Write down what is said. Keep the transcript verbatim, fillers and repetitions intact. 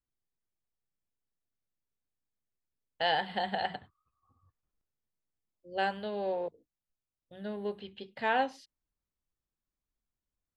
Ah, lá no, no Loop Picasso.